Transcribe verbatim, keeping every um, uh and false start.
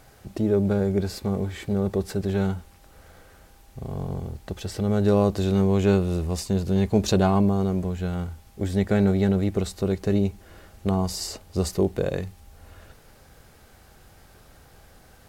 v té době, kdy jsme už měli pocit, že to přestaneme dělat, že, nebo že vlastně že to někomu předáme, nebo že už vznikají nový a nový prostory, který nás zastoupí.